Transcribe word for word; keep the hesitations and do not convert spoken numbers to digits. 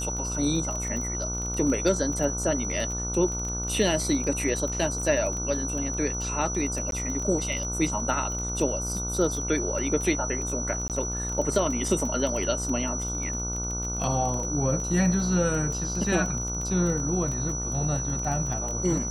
说很影响全局的。就每个人在在里面，就虽然是一个角色，但是在五个人中间，对他对整个全局贡献也非常大的。就我这是对我一个最大的一种感受。我不知道你是怎么认为的，什么样的体验？呃，我的体验就是，其实现在很就是，如果你是普通的就是单排的，我觉得